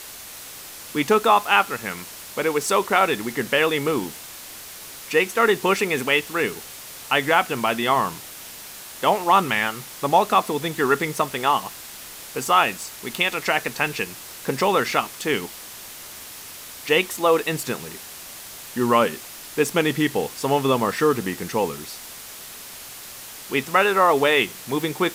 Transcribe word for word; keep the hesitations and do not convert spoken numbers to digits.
We took off after him, but it was so crowded we could barely move. Jake started pushing his way through. I grabbed him by the arm. "Don't run, man. The mall cops will think you're ripping something off. Besides, we can't attract attention. Controller shop, too." Jake slowed instantly. "You're right. This many people, some of them are sure to be controllers." We threaded our way, moving quickly